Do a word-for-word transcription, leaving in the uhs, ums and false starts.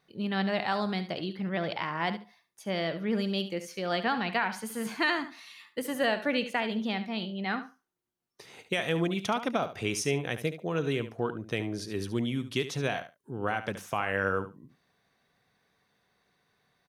you know, another element that you can really add to really make this feel like, oh my gosh, this is this is a pretty exciting campaign, you know? Yeah, and when you talk about pacing, I think one of the important things is when you get to that rapid fire